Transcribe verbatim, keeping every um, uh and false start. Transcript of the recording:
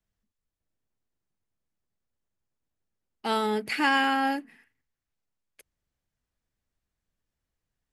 嗯、他